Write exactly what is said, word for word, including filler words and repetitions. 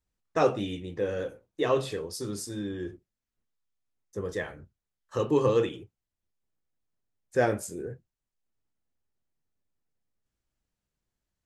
到底你的要求是不是怎么讲，合不合理？这样子。